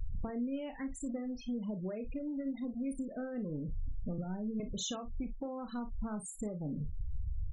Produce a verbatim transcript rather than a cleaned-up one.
By mere accident he had wakened and had risen early, arriving at the shop before half past seven.